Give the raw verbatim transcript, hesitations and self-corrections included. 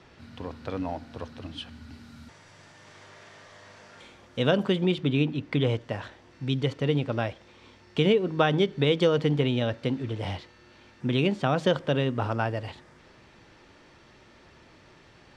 туруттарын оот туруттарын сөп. Иван Кузьмич билеген иккүлі әттәқ. Биддестері Николай. Кені урбанет бәй жалатын теренияғаттен үлілер. Билеген саңа сықтары бағаладарар.